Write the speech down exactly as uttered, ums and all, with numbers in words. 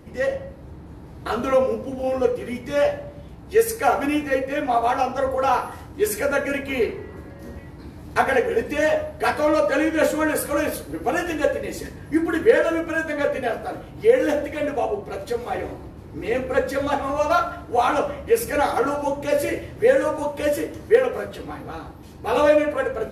అయితే అందులో ముప్పు భూముల్లో తిరిగితే ఇసుక అవినీతి అయితే మా వాళ్ళందరూ కూడా ఇసుక దగ్గరికి అక్కడ వెళితే గతంలో తెలుగుదేశం వాళ్ళు ఇసుకలో విపరీతంగా తినేసారు, ఇప్పుడు వేద విపరీతంగా తినేస్తారు. ఏళ్ళు ఎందుకండి బాబు ప్రత్యామ్నాయం? మేం ప్రత్యామ్నాయం వల్ల వాళ్ళు ఇసుకను ఆళ్ళు బొక్కేసి వేళ్ళు బొక్కేసి వీళ్ళ ప్రత్యామ్నాయమా? బలమైనటువంటి